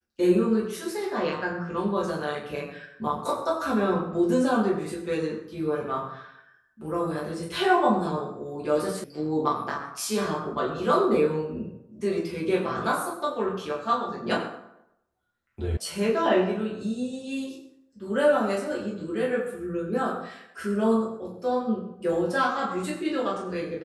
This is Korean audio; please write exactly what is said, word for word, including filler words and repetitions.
내용의 추세가 약간 그런 거잖아. 이렇게 막 껐떡하면 모든 사람들 뮤직비디오에 막 뭐라고 해야 되지? 테러범 나오고 여자 죽고 막 납치하고 막 이런 내용들이 되게 많았었던 걸로 기억하거든요. 네. 제가 알기로 이 노래방에서 이 노래를 부르면 그런 어떤 여자가 뮤직비디오 같은 데 이렇게